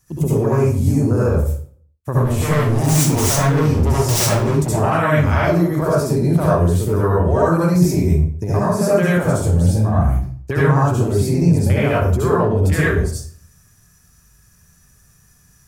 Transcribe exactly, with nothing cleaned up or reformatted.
the way you live. From ensuring easy assembly and disassembly to honoring highly requested new colors for their award-winning seating, they always have their customers in mind. Their modular seating is made out of durable materials